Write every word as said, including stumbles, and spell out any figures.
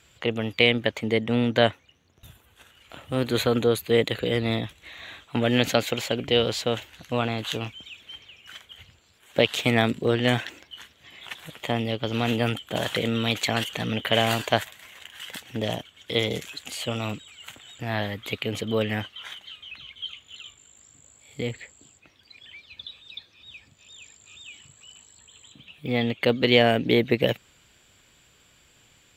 तकरीबन टाइम पे थींदे दूंदा वो तुसां दोस्तों ये देखो इन्हें वण सां सुर सकते हो सो वणे चो पखी ना बोलिया था मन जनता टाइम में चाहता मन खड़ा था सुनो चिकन से बोलना देख यानी कबरिया बेबी का